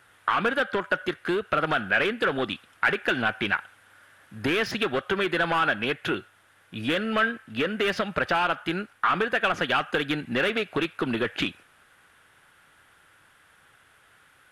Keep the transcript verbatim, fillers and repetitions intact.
அமிர்த தோட்டத்திற்கு பிரதமர் நரேந்திர மோடி அடிக்கல் நாட்டினார். தேசிய ஒற்றுமை தினமான நேற்று என் மண் என் தேசம் பிரச்சாரத்தின் அமிர்த கலச யாத்திரையின் நிறைவை குறிக்கும் நிகழ்ச்சி